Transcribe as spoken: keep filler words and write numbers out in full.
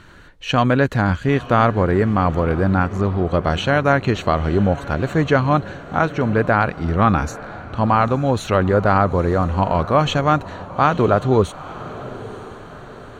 شامل تحقیق درباره موارد نقض حقوق بشر در کشورهای مختلف جهان از جمله در ایران است تا مردم استرالیا درباره آنها آگاه شوند و دولت استرالیا